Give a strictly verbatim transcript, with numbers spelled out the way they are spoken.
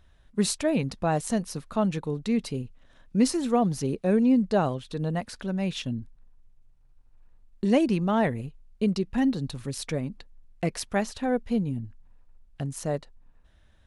Restrained by a sense of conjugal duty, Missus Romsey only indulged in an exclamation. Lady Myrie, independent of restraint, expressed her opinion, and said,